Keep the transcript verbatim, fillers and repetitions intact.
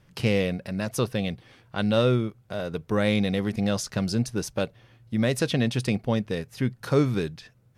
care and, and that sort of thing. And I know uh, the brain and everything else comes into this, but you made such an interesting point there. Through COVID,